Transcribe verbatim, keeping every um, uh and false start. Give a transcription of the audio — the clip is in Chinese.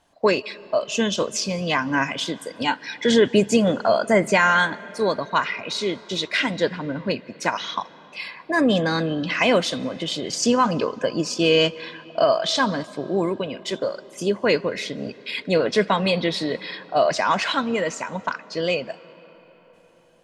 会呃顺手牵羊啊，还是怎样？就是毕竟呃在家做的话，还是就是看着他们会比较好。那你呢？你还有什么就是希望有的一些呃上门服务？如果你有这个机会，或者是你你有这方面就是呃想要创业的想法之类的。